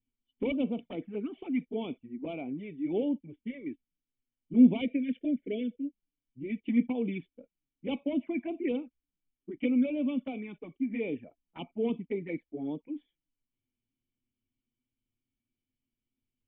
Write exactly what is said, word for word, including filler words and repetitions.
todas as partidas, não só de Ponte, de Guarani, de outros times, não vai ter nesse confronto de time paulista. E a Ponte foi campeã, porque no meu levantamento aqui, veja, a Ponte tem dez pontos,